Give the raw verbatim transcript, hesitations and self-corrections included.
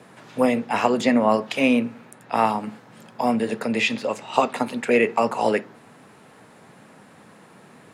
when a halogen alkane um, under the conditions of hot concentrated alcoholic